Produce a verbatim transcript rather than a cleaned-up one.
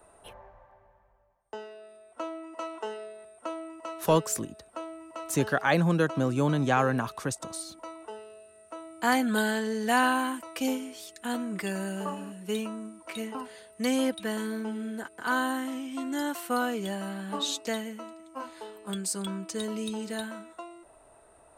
Volkslied, circa hundert Millionen Jahre nach Christus. Einmal lag ich angewinkelt neben einer Feuerstelle und summte Lieder.